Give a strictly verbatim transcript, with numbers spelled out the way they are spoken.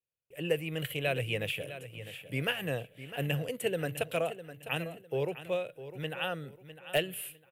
الذي من خلاله هي نشأت. بمعنى أنه أنت لما تقرأ عن أوروبا من عام ألف